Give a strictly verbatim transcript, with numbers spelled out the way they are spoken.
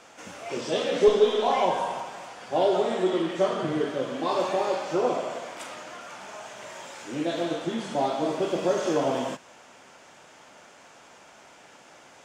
The Saints will lead off. Paul Wayne with a return here to modified truck. In that number two spot, going to put the pressure on him.